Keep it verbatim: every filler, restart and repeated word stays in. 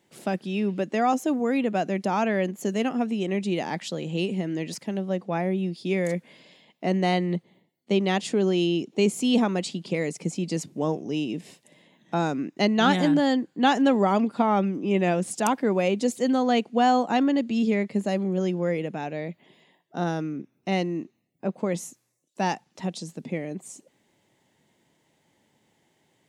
fuck you, but they're also worried about their daughter, and so they don't have the energy to actually hate him. They're just kind of like, why are you here? And then they naturally they see how much he cares because he just won't leave. Um, and not yeah. in the not in the rom-com, you know, stalker way, just in the like, well, I'm gonna be here because I'm really worried about her. Um, and of course that touches the parents.